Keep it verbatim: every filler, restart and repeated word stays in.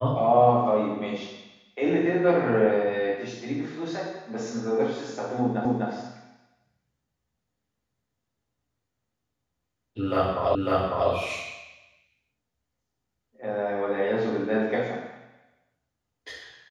اه. اه طيب ماشي. ايه اللي تقدر آه، تشتريه بفلوسك بس ما تقدرش تستخدمه بنفسك؟ لا ما لا ما اعرفش. آه والعياذ بالله، الكفن.